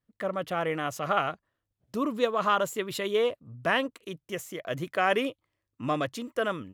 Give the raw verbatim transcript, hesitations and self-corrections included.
कर्मचारिणा सह दुर्व्यवहारस्य विषये ब्याङ्क् इत्यस्य अधिकारी मम चिन्तनं